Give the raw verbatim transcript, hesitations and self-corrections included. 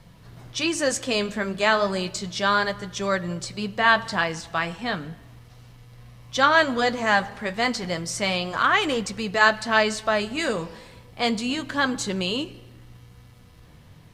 Jesus came from Galilee to John at the Jordan to be baptized by him. John would have prevented him, saying, "I need to be baptized by you, and do you come to me?"